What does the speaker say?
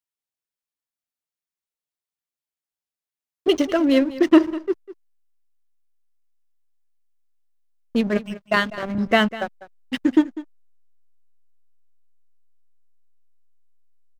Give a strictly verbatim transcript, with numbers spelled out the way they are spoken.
Yo también. Sí, pero me encanta, me encanta.